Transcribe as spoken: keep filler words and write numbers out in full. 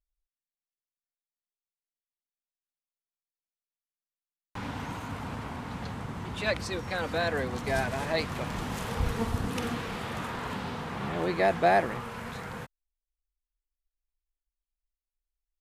Check to see what kind of battery we got. I hate to... Yeah, we got battery.